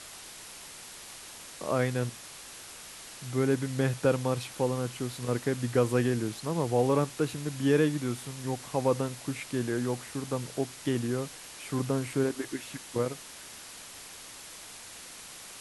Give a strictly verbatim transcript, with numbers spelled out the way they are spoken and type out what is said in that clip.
Aynen. Böyle bir mehter marşı falan açıyorsun, arkaya bir gaza geliyorsun, ama Valorant'ta şimdi bir yere gidiyorsun, yok havadan kuş geliyor, yok şuradan ok geliyor, şuradan şöyle bir ışık var.